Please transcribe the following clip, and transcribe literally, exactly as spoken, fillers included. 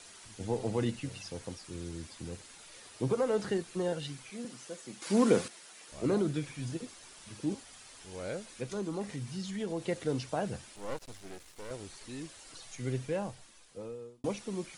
On voit, on voit les cubes qui sont en train de se, de se mettre. Donc on a notre énergie cube, ça c'est cool. Ouais. On a nos deux fusées, du coup. Ouais. Maintenant il nous manque les dix-huit roquettes launchpad. Ouais, ça je vais les faire aussi. Si tu veux les faire, euh, moi je peux m'occuper